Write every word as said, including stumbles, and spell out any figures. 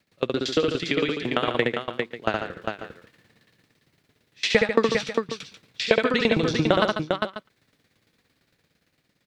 of the socioeconomic ladder. Shepherd, shepherding was not, not